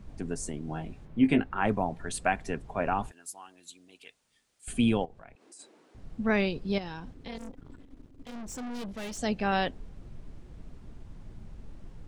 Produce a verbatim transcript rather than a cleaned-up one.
the same way. You can eyeball perspective quite often as long as you make it feel right. Right, yeah. And and some of the advice I got